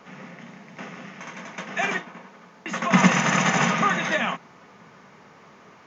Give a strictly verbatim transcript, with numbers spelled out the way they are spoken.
Enemy spotted! Target down!